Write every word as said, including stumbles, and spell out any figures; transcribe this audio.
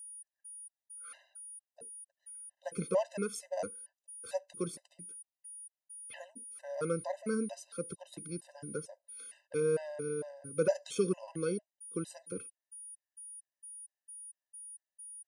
لكن طورت نفسي بقى، خدت كورس جديد حلو. أنا أنت عارف أنا هندسة، خدت كورس جديد في الهندسة. أه بدأت شغل أونلاين كول سنتر.